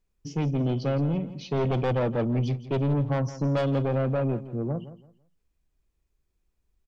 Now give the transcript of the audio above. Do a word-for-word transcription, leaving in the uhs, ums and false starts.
Liseydi Nizami şeyle beraber, müziklerini Hans Zimmer'le beraber yapıyorlar.